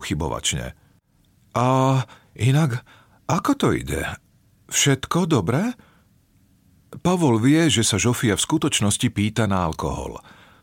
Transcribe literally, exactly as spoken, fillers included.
uchybovačne. A inak, ako to ide? Všetko dobré? Pavol vie, že sa Žofia v skutočnosti pýta na alkohol.